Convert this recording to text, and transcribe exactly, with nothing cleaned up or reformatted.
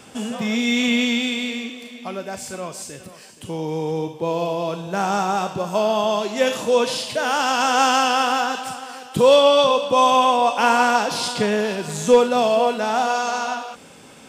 حالا دست راست تو با لبهای خشکت، تو با اشک زلالت